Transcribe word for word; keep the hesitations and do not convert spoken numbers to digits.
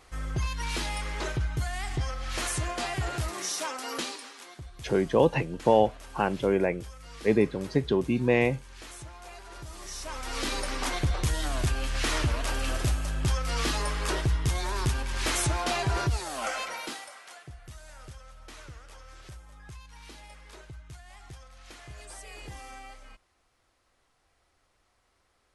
除咗停課限聚令，你哋仲識做啲咩？